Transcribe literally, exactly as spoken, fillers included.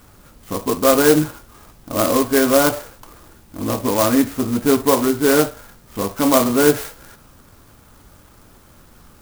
So I put that in. I went, okay, that, and that's what I need for the material properties here. So I'll come out of this.